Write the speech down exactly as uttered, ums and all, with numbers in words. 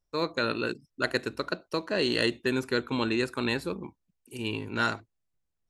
toca, la, la que te toca, te toca y ahí tienes que ver cómo lidias con eso y nada.